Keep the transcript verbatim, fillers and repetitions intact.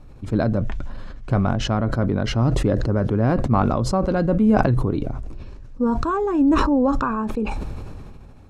في الأدب، كما شارك بنشاط في التبادلات مع الأوساط الأدبية الكورية. وقال إنه وقع في